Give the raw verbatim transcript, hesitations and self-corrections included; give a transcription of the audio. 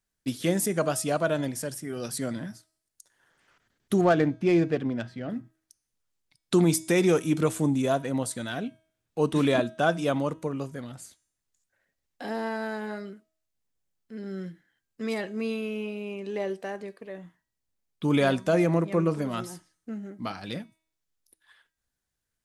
Vigencia y capacidad para analizar situaciones, tu valentía y determinación, tu misterio y profundidad emocional, o tu lealtad y amor por los demás. Uh, mm, mi, mi lealtad, yo creo. Tu lealtad y amor, y amor por los por demás. demás. Uh-huh. Vale.